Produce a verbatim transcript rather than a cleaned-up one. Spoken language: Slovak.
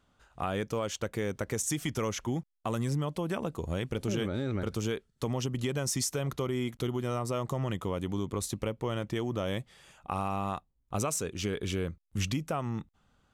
a je to až také, také sci-fi trošku, ale nie sme od toho ďaleko, hej, pretože, nie sme, nie sme. pretože to môže byť jeden systém, ktorý, ktorý bude navzájom komunikovať, budú proste prepojené tie údaje a, a zase, že, že vždy tam